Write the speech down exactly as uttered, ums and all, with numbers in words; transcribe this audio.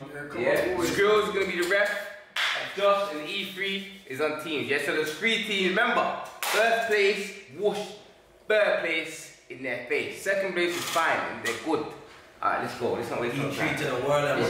Yeah, Skrills is gonna be the ref. Josh and E three is on teams. Yeah, so there's three teams. Remember, first place, whoosh. Third place, in their face. Second place is fine and they're good. Alright, let's go. Let's not wait for E three to the world.